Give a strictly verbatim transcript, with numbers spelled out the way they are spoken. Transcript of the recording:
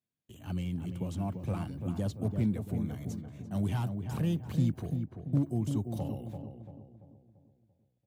I mean, it was not planned. We just opened the phone lines, and we had three people who also called.